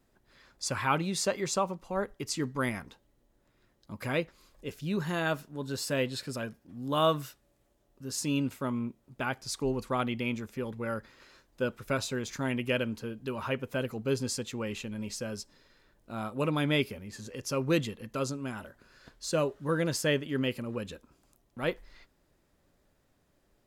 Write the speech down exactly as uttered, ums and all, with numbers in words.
So how do you set yourself apart? It's your brand. Okay? If you have, we'll just say, just because I love the scene from Back to School with Rodney Dangerfield where the professor is trying to get him to do a hypothetical business situation, and he says, uh, what am I making? He says, it's a widget. It doesn't matter. So we're going to say that you're making a widget, right?